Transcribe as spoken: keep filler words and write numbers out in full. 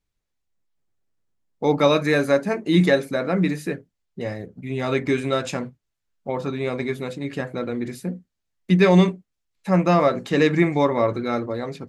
O Galadriel zaten ilk elflerden birisi. Yani dünyada gözünü açan, Orta Dünyada gözünü açan ilk elflerden birisi. Bir de onun bir tane daha vardı. Celebrimbor vardı galiba. Yanlış